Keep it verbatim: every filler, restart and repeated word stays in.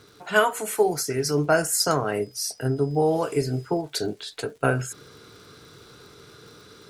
Powerful forces on both sides, and the war is important to both.